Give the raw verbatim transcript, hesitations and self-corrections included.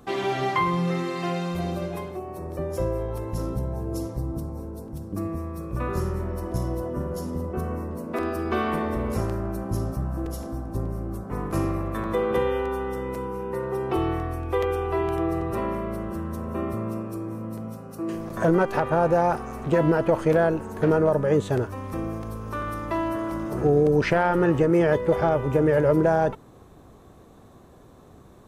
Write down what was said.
المتحف هذا جمعته خلال ثمانية وأربعين سنة، وشامل جميع التحف وجميع العملات.